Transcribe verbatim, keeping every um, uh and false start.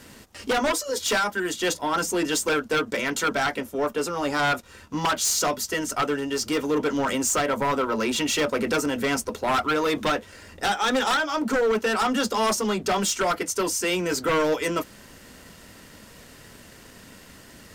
Yeah, most of this chapter is just, honestly, just their, their banter back and forth. Doesn't really have much substance other than just give a little bit more insight of all their relationship. Like, it doesn't advance the plot, really. But, I mean, I'm, I'm cool with it. I'm just awesomely dumbstruck at still seeing this girl in the